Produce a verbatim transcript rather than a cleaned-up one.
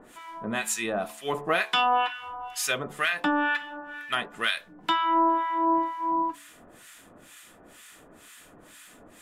And that's the uh, fourth fret, seventh fret, ninth fret.